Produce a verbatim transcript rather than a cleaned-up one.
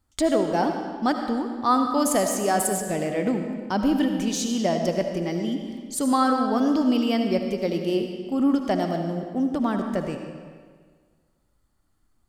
ಕುಷ್ಠರೋಗ ಮತ್ತು ಆಂಕೋಸರ್ಸಿಯಾಸಿಸ್ಗಳೆರಡೂ ಅಭಿವೃದ್ಧಿಶೀಲ ಜಗತ್ತಿನಲ್ಲಿ ಸುಮಾರು ಒಂದು ಮಿಲಿಯನ್ ವ್ಯಕ್ತಿಗಳಿಗೆ ಕುರುಡುತನವನ್ನು ಉಂಟುಮಾಡುತ್ತದೆ.